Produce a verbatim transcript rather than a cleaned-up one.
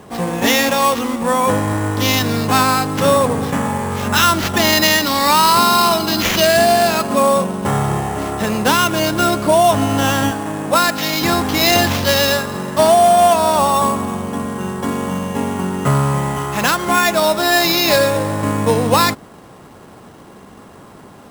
Tomatoes and broken bottles, I'm spinning around in circles, and I'm in the corner watching you kiss it. Oh, and I'm right over here, but why